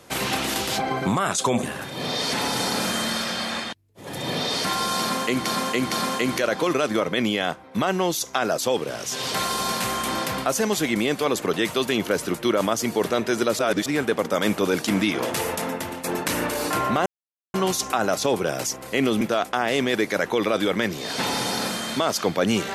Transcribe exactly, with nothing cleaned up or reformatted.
Más com... En, en, en Caracol Radio Armenia, manos a las obras. Hacemos seguimiento a los proyectos de infraestructura más importantes de la S A D y el departamento del Quindío. Manos a las obras, en los A M de Caracol Radio Armenia. Más compañía.